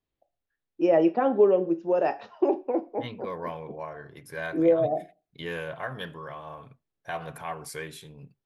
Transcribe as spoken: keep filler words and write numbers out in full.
Yeah, you can't go wrong with water. Can't go wrong with water. Exactly. I, Yeah. yeah, I remember um having a conversation